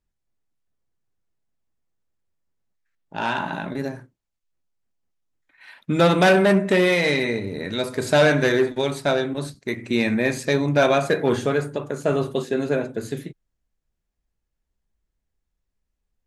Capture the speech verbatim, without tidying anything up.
Ah, mira. Normalmente los que saben de béisbol sabemos que quien es segunda base o shortstop, esas dos posiciones en específico,